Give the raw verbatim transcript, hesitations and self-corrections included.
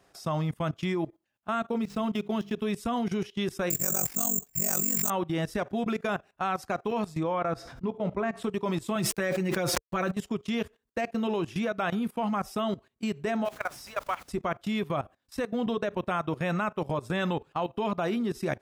Educação Infantil. A Comissão de Constituição, Justiça e Redação realiza a audiência pública às quatorze horas no Complexo de Comissões Técnicas para discutir tecnologia da informação e democracia participativa. Segundo o deputado Renato Roseno, autor da iniciativa,